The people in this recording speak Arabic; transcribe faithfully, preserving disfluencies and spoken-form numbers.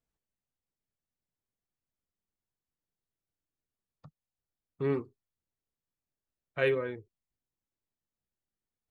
امم. ايوه ايوه.